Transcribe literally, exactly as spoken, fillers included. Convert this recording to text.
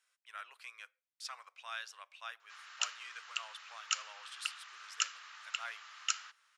you know, looking at some of the players that I played with, I knew that when I was playing well, I was just as good as them, and, and they